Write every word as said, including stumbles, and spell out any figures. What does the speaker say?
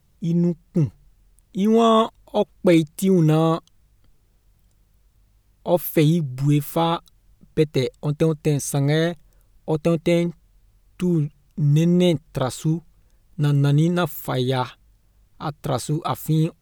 inuku iwa okpeitiuna ofeibuefa bete ontem-ontem sangae ontem-ontem tu nene trasu, nanani nafaya atrasu afin